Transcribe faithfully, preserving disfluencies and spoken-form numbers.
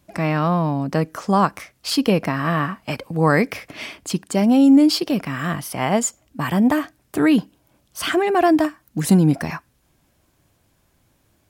그러니까요. The clock, 시계가 at work, 직장에 있는 시계가 says, 말한다, three, 삼을 말한다. 무슨 의미일까요?